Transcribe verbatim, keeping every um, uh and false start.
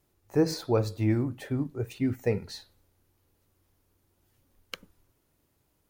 This was due to a few things.